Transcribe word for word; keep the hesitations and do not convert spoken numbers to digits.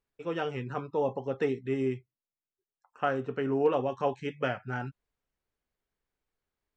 ก็ยังเห็นทำตัวปกติดี ใครจะไปรู้หรอว่าเขาคิดแบบนั้น